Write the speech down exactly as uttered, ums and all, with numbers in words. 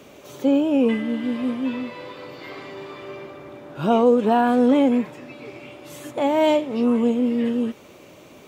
See, oh darling, stay with me.